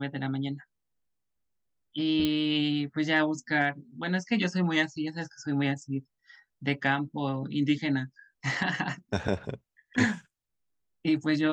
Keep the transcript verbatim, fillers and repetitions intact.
nueve de la mañana. Y pues ya buscar, bueno, es que yo soy muy así, ya sabes que soy muy así, de campo indígena. Y pues yo